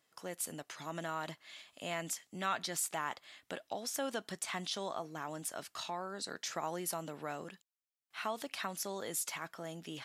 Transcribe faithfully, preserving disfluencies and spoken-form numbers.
chocolates in the promenade, and not just that, but also the potential allowance of cars or trolleys on the road, how the council is tackling the